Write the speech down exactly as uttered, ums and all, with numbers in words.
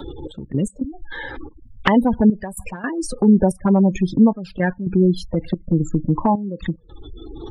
zum Belästigen. Einfach damit das klar ist, und das kann man natürlich immer verstärken durch, der kriegt einen gefühlten Kong, der kriegt